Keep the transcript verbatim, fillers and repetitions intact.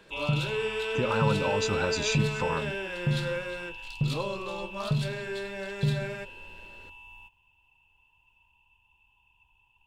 The island also has a sheep farm.